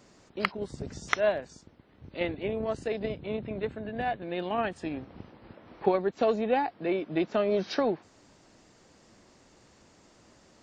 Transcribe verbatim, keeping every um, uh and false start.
equals success. And anyone say anything different than that, then they lying to you. Whoever tells you that, they, they telling you the truth.